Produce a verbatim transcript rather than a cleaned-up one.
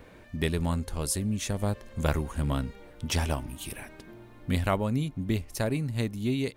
دلمان تازه می شود و روحمان جلا می گیرد. مهربانی بهترین هدیه